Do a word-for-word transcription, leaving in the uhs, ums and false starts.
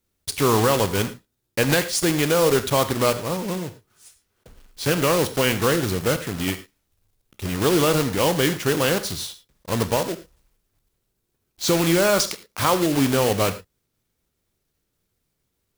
Mister Irrelevant. And next thing you know, they're talking about, well, well, Sam Darnold's playing great as a veteran. Do you, can you really let him go? Maybe Trey Lance is on the bubble. So when you ask, how will we know about